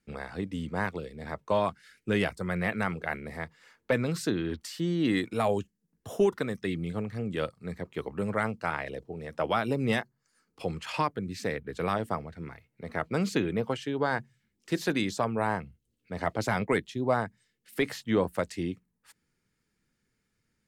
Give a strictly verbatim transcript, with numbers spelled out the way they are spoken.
มาเฮ้ยดีมากเลยนะครับก็เลยอยากจะมาแนะนำกันนะฮะเป็นหนังสือที่เราพูดกันในธีมนี้ค่อนข้างเยอะนะครับเกี่ยวกับเรื่องร่างกายอะไรพวกนี้แต่ว่าเล่มนี้ผมชอบเป็นพิเศษเดี๋ยวจะเล่าให้ฟังว่าทำไมนะครับหนังสือเนี่ยเขาชื่อว่าทฤษฎีซ่อมร่างนะครับภาษาอังกฤษชื่อว่า Fix Your Fatigue